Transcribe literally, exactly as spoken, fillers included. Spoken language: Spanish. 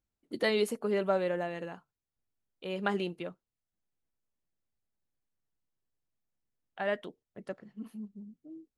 Yo también hubiese escogido el babero, la verdad. Es más limpio. Ahora tú, me toca.